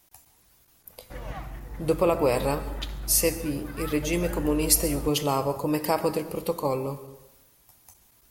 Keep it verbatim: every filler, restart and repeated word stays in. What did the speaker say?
Dopo la guerra, servì il regime comunista jugoslavo come capo del protocollo.